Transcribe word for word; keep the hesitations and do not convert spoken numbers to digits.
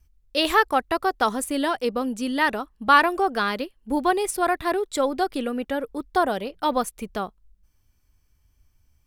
ଏହା କଟକ ତହସିଲ ଏବଂ ଜିଲ୍ଲାର ବାରଙ୍ଗ ଗାଁରେ ଭୁବନେଶ୍ୱରଠାରୁ ଚଉଦ କିଲୋମିଟର ଉତ୍ତରରେ ଅବସ୍ଥିତ ।